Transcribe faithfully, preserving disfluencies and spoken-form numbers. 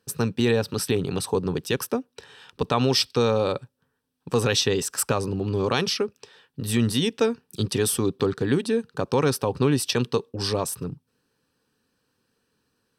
с переосмыслением исходного текста, потому что, возвращаясь к сказанному мною раньше, дзюндиита интересуют только люди, которые столкнулись с чем-то ужасным.